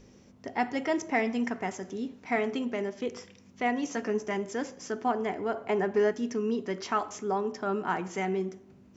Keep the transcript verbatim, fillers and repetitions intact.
The applicant's parenting capacity, parenting benefits, family circumstances, support network and ability to meet the child's long term are examined.